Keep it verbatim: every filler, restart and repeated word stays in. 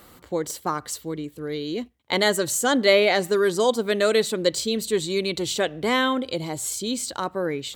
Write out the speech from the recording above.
reports Fox forty-three. And as of Sunday, as the result of a notice from the Teamsters Union to shut down, it has ceased operation.